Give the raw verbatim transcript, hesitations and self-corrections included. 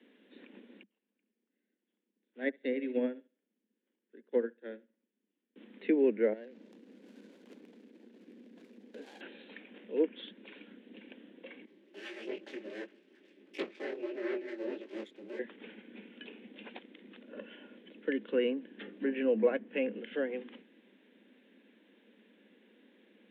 nineteen eighty-one, three-quarter ton, two-wheel drive. Oops. It's pretty clean. Original black paint in the frame.